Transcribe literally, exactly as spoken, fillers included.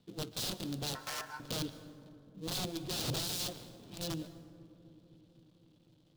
we're talking about, because when we go back in